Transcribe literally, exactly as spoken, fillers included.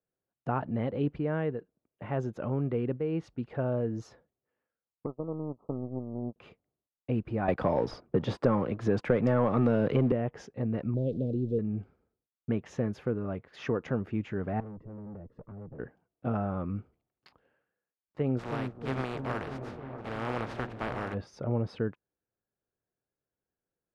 .NET A P I that has its own database, because we're going to need some unique A P I calls that just don't exist right now on the index, and that might not even make sense for the like short-term future of adding to an index either. Um, things like give me artists. You know, I want to search by artists. I want to search